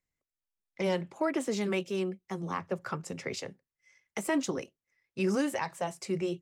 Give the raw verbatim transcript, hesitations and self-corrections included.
and poor decision-making and lack of concentration. Essentially, you lose access to the